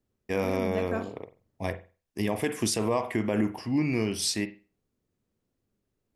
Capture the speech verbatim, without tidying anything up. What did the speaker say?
Hmm, Euh, d'accord. ouais. Et en fait, il faut savoir que bah, le clown, c'est